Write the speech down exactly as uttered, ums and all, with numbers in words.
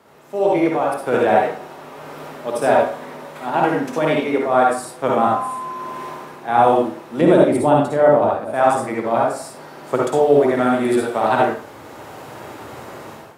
four gigabytes per day. What's that? one hundred twenty gigabytes per month. Our limit is one terabyte, one thousand gigabytes. For Tor, we can only use it for one hundred.